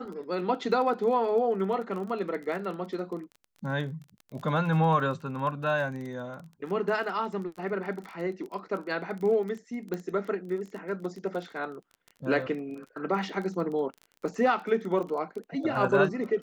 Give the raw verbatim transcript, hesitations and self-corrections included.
الماتش دوت هو هو ونيمار كانوا هما اللي مرجعينا الماتش ده كله. ايوه، وكمان نيمار يا اسطى، نيمار ده يعني آه، نيمار ده انا اعظم لعيب انا بحبه في حياتي، واكتر يعني بحب هو وميسي، بس بفرق بميسي حاجات بسيطه فشخ عنه. آه، لكن انا بعشق حاجه اسمها نيمار. بس هي عقليتي برضو عقل اي هذا برازيلي كده.